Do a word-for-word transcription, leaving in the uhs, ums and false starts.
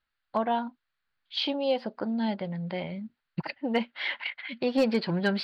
어라? 심의에서 끝나야 되는데. 근데 이게 이제 점점